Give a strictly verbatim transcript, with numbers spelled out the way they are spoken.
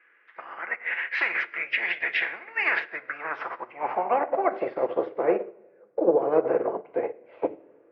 stare, să explici de ce nu este bine să fugi în fundul curții sau să stai cu oala de noapte.